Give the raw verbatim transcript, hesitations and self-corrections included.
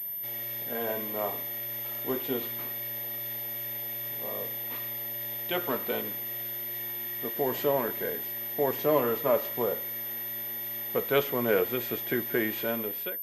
and uh, which is uh, different than the four-cylinder case. Four-cylinder is not split, but this one is. This is two-piece, and the six.